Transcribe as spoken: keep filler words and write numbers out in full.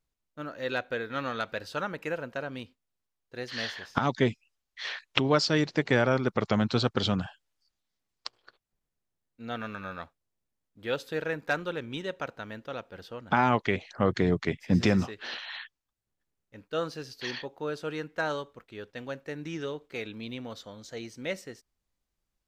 No, no, eh, la per- no, no, la persona me quiere rentar a mí. Tres meses. Ah, ok. Tú vas a irte a quedar al departamento de esa persona. No, no, no, no, no. Yo estoy rentándole mi departamento a la persona. Ah, ok, ok, ok, Sí, sí, sí, entiendo. sí. Entonces estoy un poco desorientado porque yo tengo entendido que el mínimo son seis meses.